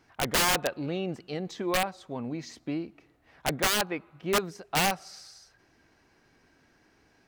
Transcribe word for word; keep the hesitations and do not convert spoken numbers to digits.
a God that leans into us when we speak, a God that gives us